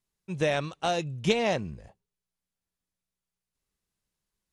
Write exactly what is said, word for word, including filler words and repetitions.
them again.